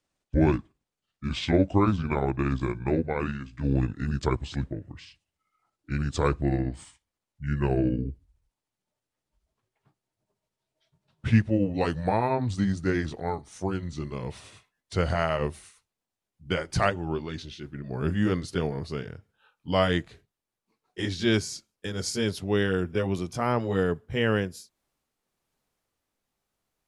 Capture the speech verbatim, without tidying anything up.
But it's so crazy nowadays that nobody is doing any type of sleepovers, any type of, you know, people like moms these days aren't friends enough to have that type of relationship anymore, if you understand what I'm saying. Like, it's just in a sense where there was a time where parents